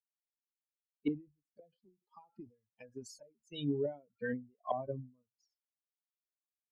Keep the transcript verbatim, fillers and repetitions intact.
It is especially popular as a sightseeing route during the autumn months.